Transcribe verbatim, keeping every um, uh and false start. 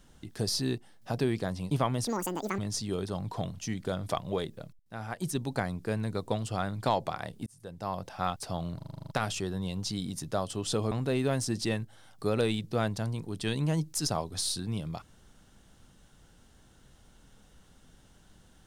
可是他对于感情一方面是陌生的，一方面是有一种恐惧跟防卫的。那他一直不敢跟那个宫川告白，一直等到他从大学的年纪一直到出社会的一段时间，隔了一段将近我觉得应该至少有个十年吧。